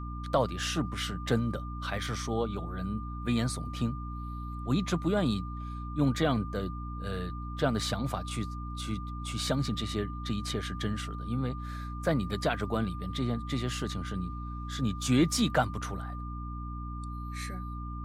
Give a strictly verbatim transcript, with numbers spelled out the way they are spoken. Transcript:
到底是不是真的，还是说有人危言耸听。我一直不愿意用这样的呃这样的想法去去去相信这些这一切是真实的，因为在你的价值观里边，这些这些事情是你是你绝技干不出来的。是。